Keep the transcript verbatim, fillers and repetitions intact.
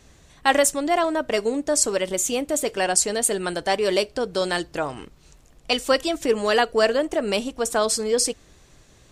al responder a una pregunta sobre recientes declaraciones del mandatario electo Donald Trump. Él fue quien firmó el acuerdo entre México, Estados Unidos y